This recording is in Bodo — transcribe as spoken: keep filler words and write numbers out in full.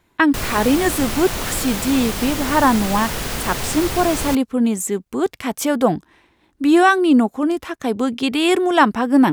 आं थारैनो जोबोद खुसि दि बे भारा न'आ साबसिन फरायसालिफोरनि जोबोद खाथियाव दं। बेयो आंनि नखरनि थाखायबो गेदेर मुलाम्फा गोनां।